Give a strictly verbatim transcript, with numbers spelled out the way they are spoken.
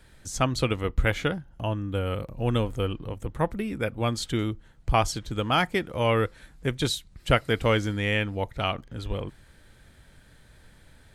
some sort of a pressure on the owner of the of the property that wants to pass it to the market, or they've just chucked their toys in the air and walked out as well?